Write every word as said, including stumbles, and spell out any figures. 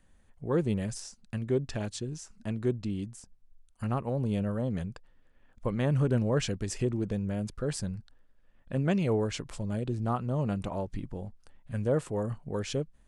Worthiness, and good touches, and good deeds are not only in arrayment, but manhood and worship is hid within man's person. And many a worshipful night is not known unto all people, and therefore worship,